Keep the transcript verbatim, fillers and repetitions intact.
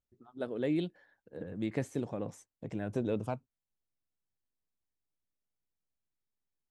مبلغ قليل آه، بيكسل وخلاص، لكن لو لو دفعت